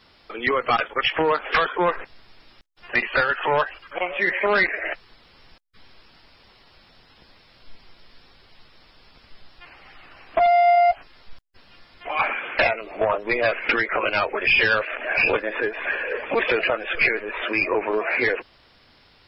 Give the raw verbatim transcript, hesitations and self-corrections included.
You advise which floor? First floor? The third floor? One, two, three. Adam one, we have three coming out with a sheriff. Witnesses. We're still trying to secure this suite over here.